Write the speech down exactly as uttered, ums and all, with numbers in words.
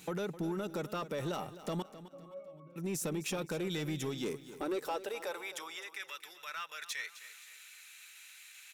Order પૂર્ણ કરતા પહેલા તમારી સમીક્ષા કરી લેવી જોઈએ અને ખાતરી કરવી જોઈએ કે બધું બરાબર છે।